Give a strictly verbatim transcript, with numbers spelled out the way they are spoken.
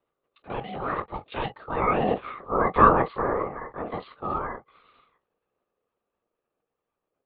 So if you want to put Jake Larry or a dollar sign underscore